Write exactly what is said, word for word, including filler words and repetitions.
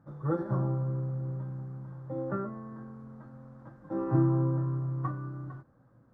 a greyhound.